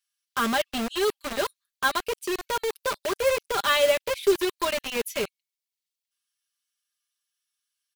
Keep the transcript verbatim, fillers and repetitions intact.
আমার বিনিয়োগগুলো আমাকে চিন্তামুক্ত অতিরিক্ত আয়ের একটা সুযোগ করে দিয়েছে।